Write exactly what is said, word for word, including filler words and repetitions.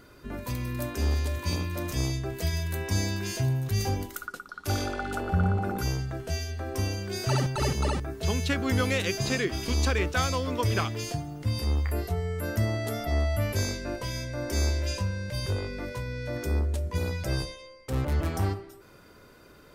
정체불명의 액체를 두 차례 짜아 넣은 겁니다.